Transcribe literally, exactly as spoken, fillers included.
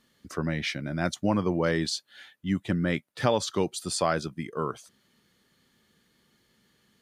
information. And that's one of the ways you can make telescopes the size of the Earth.